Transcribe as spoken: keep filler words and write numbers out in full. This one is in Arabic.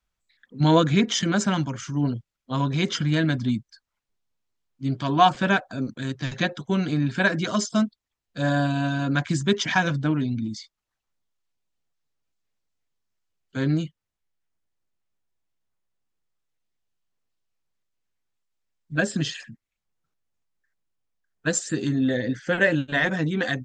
ما واجهتش مثلا برشلونة، ما واجهتش ريال مدريد. دي مطلعه فرق آه، تكاد تكون الفرق دي اصلا آه، ما كسبتش حاجه في الدوري الانجليزي. فاهمني؟ بس مش بس ال- الفرق اللي لعبها دي